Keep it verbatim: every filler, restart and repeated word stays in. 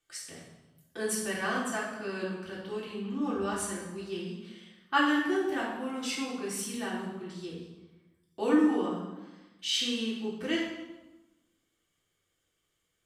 În speranța că lucrătorii nu o luaseră cu ei, alergă între-acolo și o găsi la locul ei. O luă și cu pre